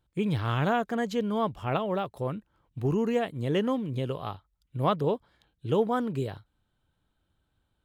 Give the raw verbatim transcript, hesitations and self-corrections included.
ᱤᱧ ᱦᱟᱦᱟᱲᱟ ᱟᱠᱟᱱᱟ ᱡᱮ ᱱᱚᱶᱟ ᱵᱷᱟᱲᱟ ᱚᱲᱟᱜ ᱠᱷᱚᱱ ᱵᱩᱨᱩ ᱨᱮᱭᱟᱜ ᱧᱮᱱᱮᱞᱚᱢ ᱧᱮᱞᱚᱜᱼᱟ ᱾ ᱱᱚᱶᱟ ᱫᱚ ᱞᱚᱵᱼᱟᱱ ᱜᱮᱭᱟ !